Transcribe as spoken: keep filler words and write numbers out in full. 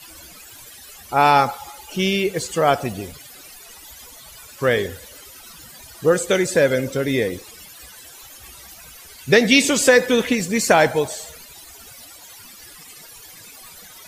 Uh, key strategy, prayer. Verse thirty-seven, thirty-eight. Then Jesus said to his disciples,